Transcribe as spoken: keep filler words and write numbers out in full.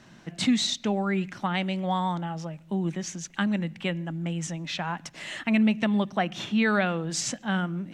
a two-story climbing wall, and I was like, oh, this is, I'm going to get an amazing shot. I'm going to make them look like heroes um,